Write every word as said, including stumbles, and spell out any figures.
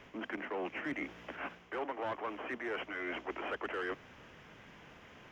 Control Treaty. Bill McLaughlin, C B S News, with the Secretary of